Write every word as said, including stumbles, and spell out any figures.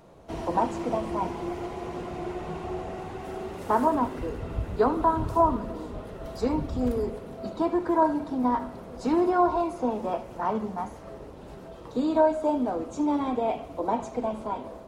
お待ちください。まもなくよんばんホームに準急池袋行きがじゅう両編成で参ります。黄色い線の内側でお待ちください。